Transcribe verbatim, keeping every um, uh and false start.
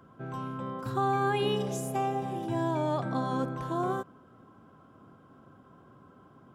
恋せよと